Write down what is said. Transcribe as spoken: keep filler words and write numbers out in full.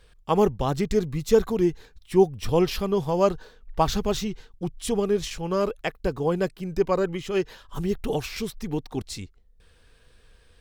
আমার বাজেটের বিচার করে চোখ ঝলসানো হওয়ার পাশাপাশি উচ্চমানের সোনার একটা গয়না কিনতে পারার বিষয়ে আমি একটু অস্বস্তি বোধ করছি।